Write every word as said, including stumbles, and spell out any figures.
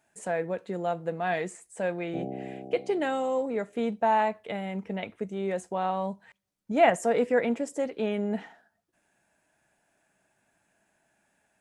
So what do you love the most? So we get to know your feedback and connect with you as well. Yeah, so if you're interested in